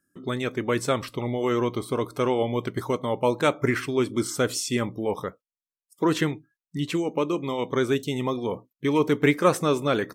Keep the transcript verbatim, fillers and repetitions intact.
планеты бойцам штурмовой роты сорок второго мотопехотного полка пришлось бы совсем плохо. Впрочем, ничего подобного произойти не могло. Пилоты прекрасно знали,